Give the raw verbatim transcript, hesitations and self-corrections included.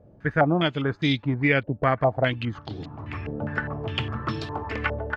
πιθανόν να τελεστεί η κηδεία του Πάπα Φραγκίσκου.